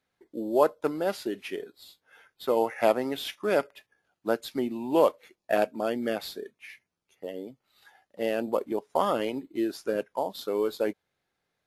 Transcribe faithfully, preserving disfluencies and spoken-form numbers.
what the message is. So having a script lets me look at my message, okay? And what you'll find is that also as I